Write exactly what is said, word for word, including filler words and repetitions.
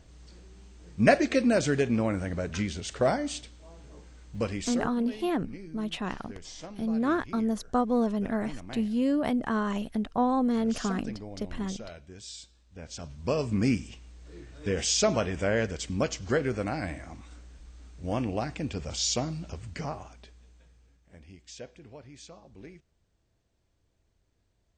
Nebuchadnezzar didn't know anything about Jesus Christ, but he and on him, my child, and not on this bubble of an earth, do you and I and all mankind depend. This that's above me. There's somebody there that's much greater than I am, one likened to the Son of God. And he accepted what he saw, believed.